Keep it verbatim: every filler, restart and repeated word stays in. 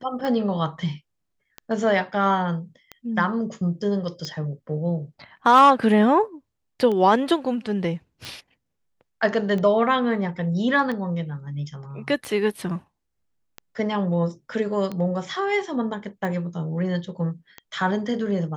한 편인 것 같아. 그래서 약간 음. 남 굶뜨는 것도 잘 못 보고. 아, 그래요? 저 완전 꿈뜬데. 아, 근데 너랑은 약간 일하는 관계는 아니잖아. 그치, 그쵸. 그냥 뭐, 그리고 뭔가 사회에서 만났겠다기보다 우리는 조금 다른 테두리에서